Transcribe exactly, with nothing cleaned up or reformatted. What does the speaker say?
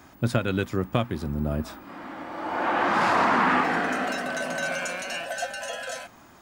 has had a litter of puppies in the night.